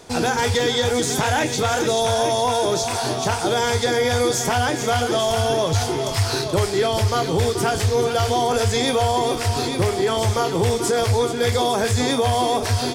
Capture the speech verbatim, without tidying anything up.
کعبه اگه یه روز ترک برداشت، کعبه اگه یه روز ترک برداشت، دنیا مبهوت از اون لبال زیبا، دنیا مبهوت اون نگاه زیبا.